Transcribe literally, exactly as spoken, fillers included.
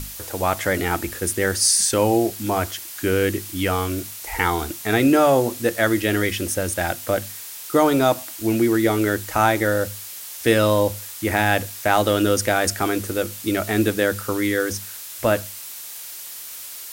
to watch right now because there's so much good young talent. And I know that every generation says that, but growing up when we were younger, Tiger, Phil, you had Faldo and those guys coming to the, you know, end of their careers. But